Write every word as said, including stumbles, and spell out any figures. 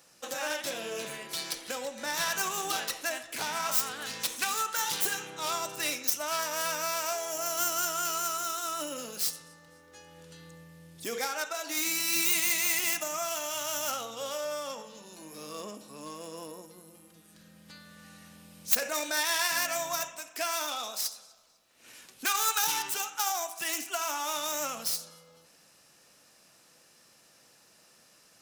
No matter what that costs, no matter all things lost, you gotta believe. Oh, oh, oh. Said no matter what the cost, no matter all things lost,